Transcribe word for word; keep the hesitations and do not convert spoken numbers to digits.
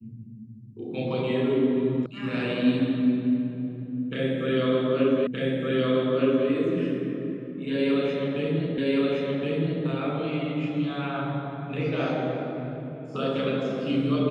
O companheiro, e aí pede pra ir lá duas ve pede pra ir lá duas vezes, e aí ela tinha pergun e aí ela tinha perguntado e ele tinha negado. Só que ela disse que viu a